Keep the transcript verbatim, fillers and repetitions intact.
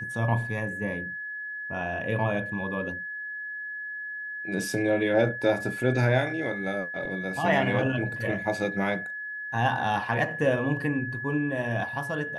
تتصرف فيها ازاي؟ فايه رأيك في الموضوع ده؟ السيناريوهات هتفرضها يعني ولا ولا اه يعني اقول سيناريوهات ممكن تكون لك، حصلت معاك؟ آه، حاجات ممكن تكون حصلت